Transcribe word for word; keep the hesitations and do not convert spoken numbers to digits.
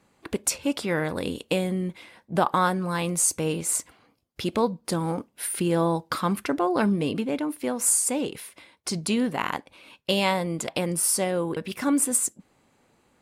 particularly in the online space, people don't feel comfortable, or maybe they don't feel safe to do that. And, and so it becomes this